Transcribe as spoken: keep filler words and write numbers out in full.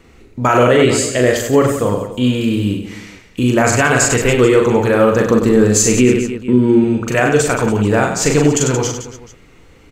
valoréis el esfuerzo y, y las ganas que tengo yo como creador de contenido de seguir mmm, creando esta comunidad. Sé que muchos de vosotros